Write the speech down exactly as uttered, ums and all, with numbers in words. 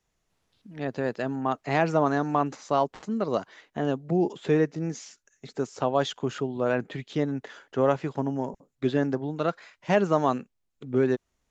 Evet, evet, en ma- her zaman en mantıklısı altındır da, yani bu söylediğiniz işte savaş koşulları, yani Türkiye'nin coğrafi konumu göz önünde bulundurarak her zaman böyle